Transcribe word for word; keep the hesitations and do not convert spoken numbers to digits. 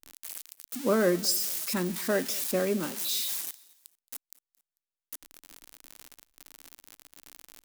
words can hurt very much.